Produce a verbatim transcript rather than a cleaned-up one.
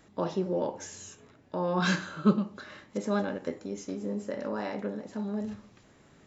or he walks or that's one of the pettiest reasons that why I don't like someone